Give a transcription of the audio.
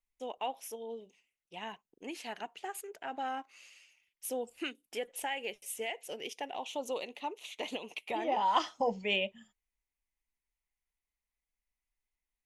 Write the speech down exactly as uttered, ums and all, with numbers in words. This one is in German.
so auch so, ja, nicht herablassend, aber so, hm, dir zeige ich es jetzt und ich dann auch schon so in Kampfstellung gegangen. Ja, oh weh.